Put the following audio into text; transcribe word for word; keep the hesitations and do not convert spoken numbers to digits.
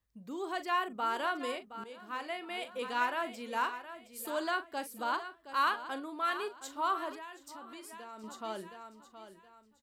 दू हजार बारह मे मेघालय मे एगारह जिला, सोलह कस्बा आ अनुमानित छओ हजार छब्बीस गाम छल।